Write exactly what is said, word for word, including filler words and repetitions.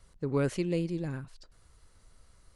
The worthy lady laughed.